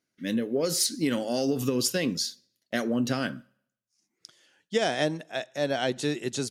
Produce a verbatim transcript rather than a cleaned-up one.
And it was, you know, all of those things at one time. Yeah. And, and I just, it just